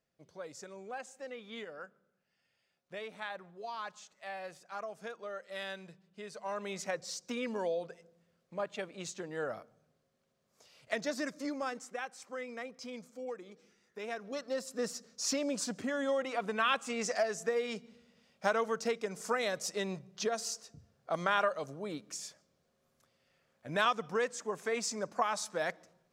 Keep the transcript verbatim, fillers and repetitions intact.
place. And in less than a year, they had watched as Adolf Hitler and his armies had steamrolled much of Eastern Europe. And just in a few months, that spring, nineteen forty, they had witnessed this seeming superiority of the Nazis as they had overtaken France in just a matter of weeks. And now the Brits were facing the prospect